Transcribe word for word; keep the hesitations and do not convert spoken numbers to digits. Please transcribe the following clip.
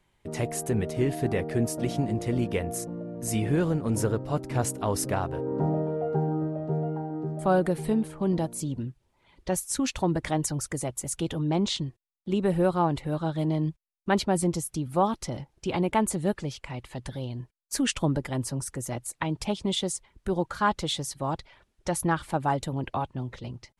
Texte mit Hilfe der künstlichen Intelligenz. Sie hören unsere Podcast-Ausgabe. Folge fünfhundertsieben. Das Zustrombegrenzungsgesetz. Es geht um Menschen. Liebe Hörer und Hörerinnen, manchmal sind es die Worte, die eine ganze Wirklichkeit verdrehen. Zustrombegrenzungsgesetz, ein technisches, bürokratisches Wort, das nach Verwaltung und Ordnung klingt.